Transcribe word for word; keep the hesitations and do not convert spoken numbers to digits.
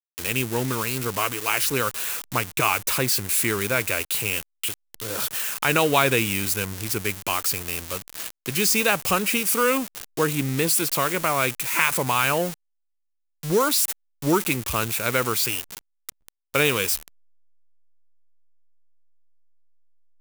any Roman Reigns or Bobby Lashley or, my God, Tyson Fury. That guy can't. Just, ugh. I know why they used him. He's a big boxing name, but did you see that punch he threw where he missed his target by like half a mile? Worst working punch I've ever seen. But anyways,